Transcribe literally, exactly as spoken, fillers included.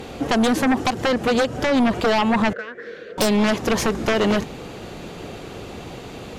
También somos parte del proyecto y nos quedamos acá en nuestro sector, en nuestro